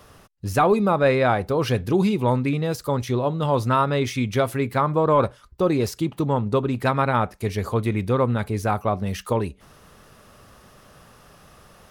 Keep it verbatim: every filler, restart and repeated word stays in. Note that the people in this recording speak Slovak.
Zaujímavé je aj to, že druhý v Londýne skončil omnoho známejší Geoffrey Camboror, ktorý je s Kiptumom dobrý kamarát, keďže chodili do rovnakej základnej školy.